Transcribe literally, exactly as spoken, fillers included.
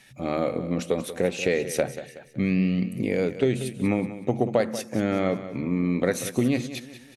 что он сокращается. То есть покупать российскую нефть